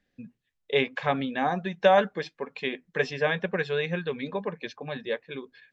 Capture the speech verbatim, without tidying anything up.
eh, caminando y tal, pues porque precisamente por eso dije el domingo, porque es como el día que lo